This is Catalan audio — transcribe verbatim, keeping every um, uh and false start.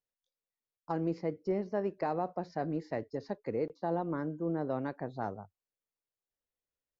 El missatger es dedicava a passar missatges secrets a l'amant d'una dona casada.